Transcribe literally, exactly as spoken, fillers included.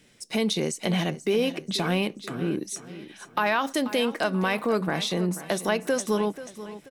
pinches and had a big, giant bruise. I often think of microaggressions as like those little